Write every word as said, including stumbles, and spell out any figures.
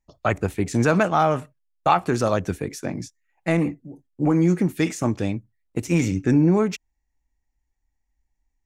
like to fix things. I've met a lot of doctors that like to fix things. And when you can fix something, it's easy. The newer